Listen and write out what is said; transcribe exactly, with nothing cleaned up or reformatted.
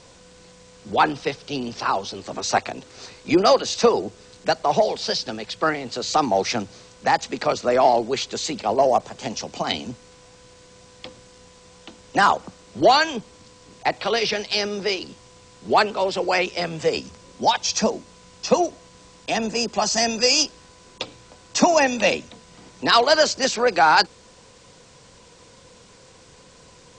one fifteen thousandth of a second. You notice, too, that the whole system experiences some motion. That's because they all wish to seek a lower potential plane. Now, one at collision M V. One goes away M V. Watch two. Two, M V plus M V, two M V. Now let us disregard